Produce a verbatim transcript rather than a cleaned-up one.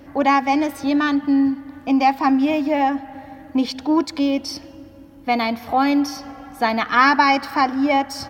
oder wenn es jemandem in der Familie nicht gut geht, wenn ein Freund seine Arbeit verliert